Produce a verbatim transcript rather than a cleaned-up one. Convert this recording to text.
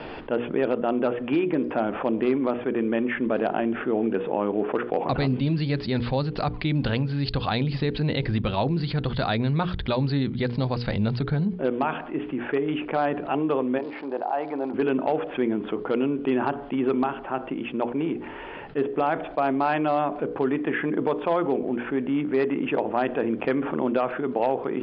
Das wäre dann das Gegenteil von dem, was wir den Menschen bei der Einführung des Euro versprochen haben. Aber indem Sie jetzt Ihren Vorsitz abgeben, drängen Sie sich doch eigentlich selbst in die Ecke. Sie berauben sich ja doch der eigenen Macht. Glauben Sie, jetzt noch was verändern zu können? Äh, Macht ist die Fähigkeit, anderen Menschen den eigenen Willen aufzwingen zu können. Den hat, diese Macht hatte ich noch nie. Es bleibt bei meiner äh, politischen Überzeugung und für die werde ich auch weiterhin kämpfen und dafür brauche ich